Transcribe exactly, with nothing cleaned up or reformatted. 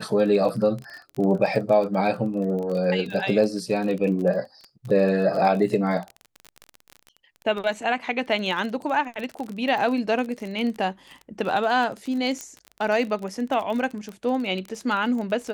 إخوالي أفضل، وباحب أقعد معاهم أيوه، أيوه. وباتلذذ يعني بال بقعدتي معاهم. طب أسألك حاجة تانية، عندكم بقى عيلتكم كبيرة قوي لدرجة ان انت تبقى بقى في ناس قرايبك بس انت عمرك ما شفتهم، يعني بتسمع عنهم بس